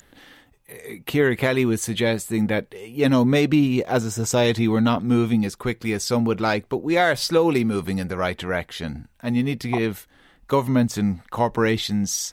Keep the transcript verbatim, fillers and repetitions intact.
Ciara Kelly was suggesting that, you know, maybe as a society we're not moving as quickly as some would like, but we are slowly moving in the right direction. And you need to give governments and corporations